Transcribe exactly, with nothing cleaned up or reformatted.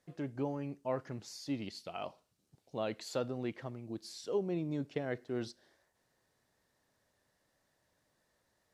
they're going Arkham City style, like suddenly coming with so many new characters